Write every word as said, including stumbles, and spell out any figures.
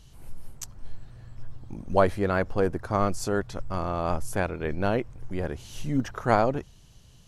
Wifey and I played the concert uh, Saturday night. We had a huge crowd.